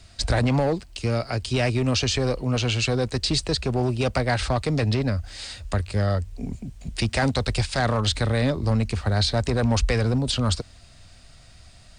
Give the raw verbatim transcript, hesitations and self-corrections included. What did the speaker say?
Estranya molt que aquí hi hagi una associació, de, una associació de taxistes que vulgui apagar el foc en benzina, perquè ficant tot aquest ferro al carrer l'únic que farà serà tirar-nos pedres damunt la nostra